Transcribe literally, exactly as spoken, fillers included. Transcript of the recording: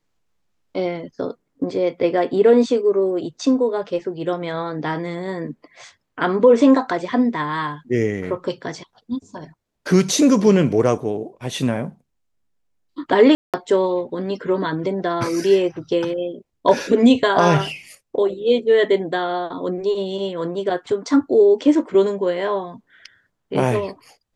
예, 그래서 이제 내가 이런 식으로 이 친구가 계속 이러면 나는 안 볼 생각까지 한다. 예. 그렇게까지 하긴 했어요. 그 친구분은 뭐라고 하시나요? 난리 났죠. 언니 그러면 안 된다. 우리 애 그게. 어, 아, 언니가 어, 이해해줘야 된다. 언니, 언니가 좀 참고 계속 그러는 거예요. 아, 그래서